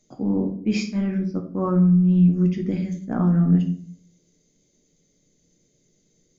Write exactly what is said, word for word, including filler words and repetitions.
خوب بیشتر روزا بارونی، وجود حس آرامش.